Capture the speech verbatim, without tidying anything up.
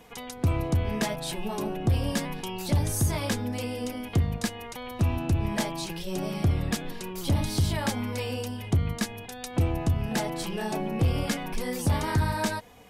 that you want me. Just say to me that you care. Just show me that you love me, 'cause I